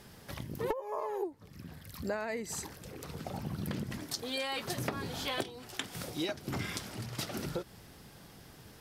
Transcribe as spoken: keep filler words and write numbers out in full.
Woo! Nice. Yeah, he puts mine to shame. Yep.